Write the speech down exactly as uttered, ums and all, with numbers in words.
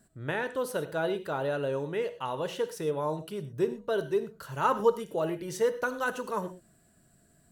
मैं तो सरकारी कार्यालयों में आवश्यक सेवाओं की दिन पर दिन खराब होती क्वॉलिटी से तंग आ चुका हूँ।